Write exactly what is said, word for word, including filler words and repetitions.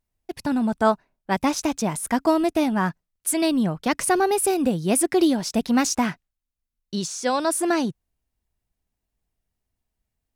ンセプトのもと、私たち飛鳥工務店は常にお客様目線で家づくりをしてきました。一生の住まい